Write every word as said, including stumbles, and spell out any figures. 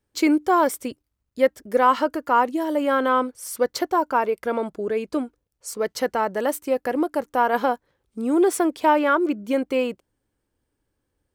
चिन्ता अस्ति यत् ग्राहककार्यालयानां स्वच्छताकार्यक्रमं पूरयितुं स्वच्छतादलस्य कर्मकर्तारः न्यूनसङ्ख्यायां विद्यन्ते इति।